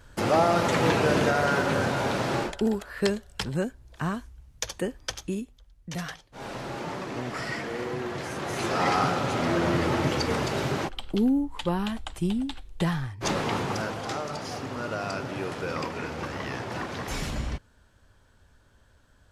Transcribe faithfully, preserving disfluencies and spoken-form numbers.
U H V A T I dan. Uhvati dan. Na talasima Radio Beograd.